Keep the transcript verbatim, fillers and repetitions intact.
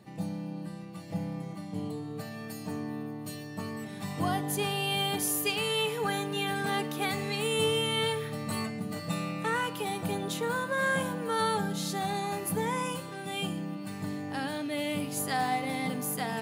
What do you see when you look at me? I can't control my emotions lately. I'm excited, I'm sad.